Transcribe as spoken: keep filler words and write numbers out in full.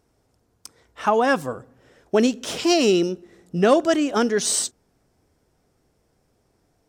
However, when he came, nobody understood